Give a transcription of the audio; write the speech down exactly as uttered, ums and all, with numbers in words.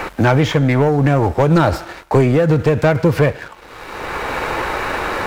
na višem nivou nego kod nas, koji jedu te tartufe